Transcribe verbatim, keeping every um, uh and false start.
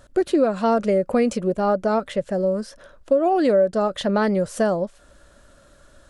But you are hardly acquainted with our Darkshire fellows, for all you're a Darkshireman yourself."